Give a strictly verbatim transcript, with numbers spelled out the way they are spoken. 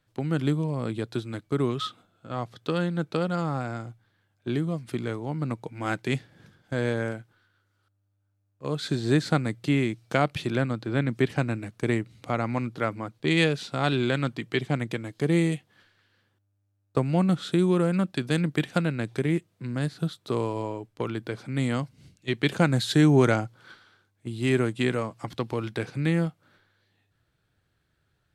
Πούμε λίγο για τους νεκρούς. Αυτό είναι τώρα ε, λίγο αμφιλεγόμενο κομμάτι. Ε, όσοι ζήσαν εκεί, κάποιοι λένε ότι δεν υπήρχαν νεκροί παρά μόνο τραυματίες, άλλοι λένε ότι υπήρχαν και νεκροί. Το μόνο σίγουρο είναι ότι δεν υπήρχαν νεκροί μέσα στο Πολυτεχνείο. Υπήρχαν σίγουρα γύρω γύρω από το Πολυτεχνείο